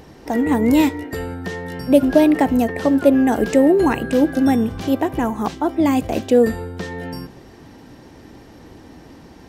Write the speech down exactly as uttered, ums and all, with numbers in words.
Cẩn thận nha! Đừng quên cập nhật thông tin nội trú ngoại trú của mình khi bắt đầu học offline tại trường.